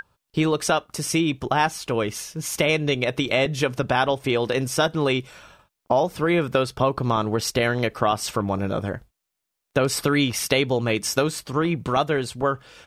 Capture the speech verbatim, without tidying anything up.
He looks up to see Blastoise standing at the edge of the battlefield, and suddenly, all three of those Pokemon were staring across from one another. Those three stablemates, those three brothers were